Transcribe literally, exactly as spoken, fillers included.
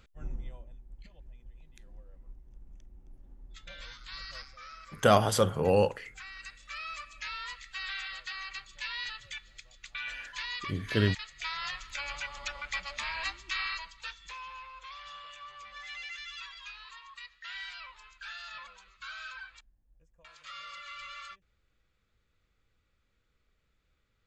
ده حصل حوار يخرب.